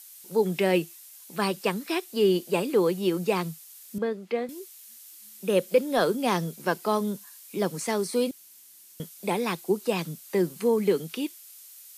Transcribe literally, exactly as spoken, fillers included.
vùng trời và chẳng khác gì dải lụa dịu dàng, mơn trớn, đẹp đến ngỡ ngàng, và con lòng xao xuyến đã là của chàng từ vô lượng kiếp.